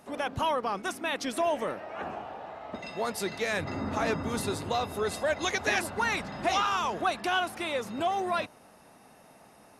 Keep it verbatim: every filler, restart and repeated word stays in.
with that powerbomb. This match is over. Once again, Hayabusa's love for his friend. Look at this! Wait! Hey! Wow! Wait, Ganosuke has no right...